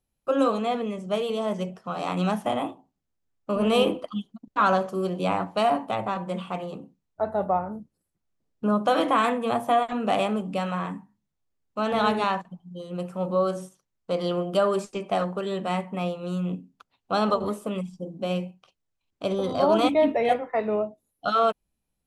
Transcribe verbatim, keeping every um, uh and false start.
كل أغنية بالنسبة لي ليها ذكرى، يعني مثلا أغنية امم. على طول دي عارفاها بتاعت عبد الحليم، اه طبعا. مرتبطة عندي مثلا بأيام الجامعة، وأنا امم. راجعة في الميكروباص في الجو الشتا وكل البنات نايمين وأنا ببص من الشباك. اه الأغنية دي دي كانت ايام حلوه. اه